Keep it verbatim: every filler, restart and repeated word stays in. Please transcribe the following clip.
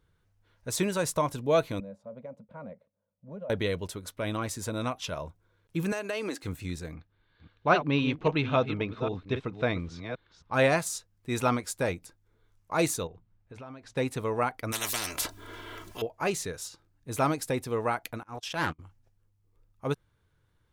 As soon as I started working on this, I began to panic. Would I be able to explain ISIS in a nutshell? Even their name is confusing. Like me, you've probably heard them being called different things. I S, the Islamic State. ISIL, Islamic State of Iraq and the Levant. Or ISIS, Islamic State of Iraq and Al-Sham. I was